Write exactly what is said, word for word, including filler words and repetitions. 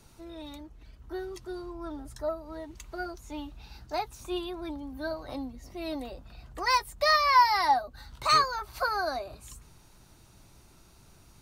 Go, go, let's go and we'll see. Let's see when you go and you spin it. Let's go! Power push!